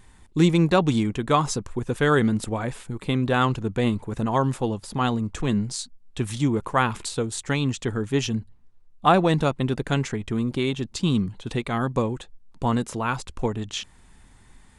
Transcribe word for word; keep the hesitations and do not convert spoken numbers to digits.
leaving W to gossip with the ferryman's wife, who came down to the bank with an armful of smiling twins to view a craft so strange to her vision. I went up into the country to engage a team to take our boat upon its last portage.